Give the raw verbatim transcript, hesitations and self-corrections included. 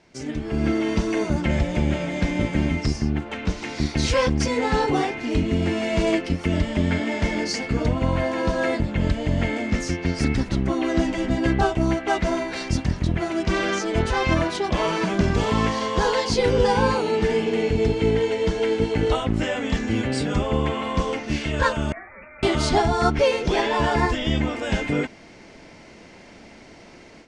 Trapped in our white picket fence, like ornaments. So comfortable we're living in a bubble, bubble. So comfortable we can't see no trouble, trouble. Aren't you lonely? Up there in Utopia. Up Utopia. Where nothing will ever